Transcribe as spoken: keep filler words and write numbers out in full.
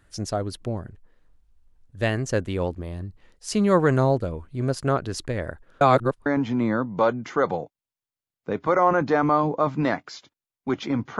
since I was born." "Then," said the old man, "Signor Rinaldo, you must not despair." Engineer Bud Tribble. They put on a demo of Next, which impressed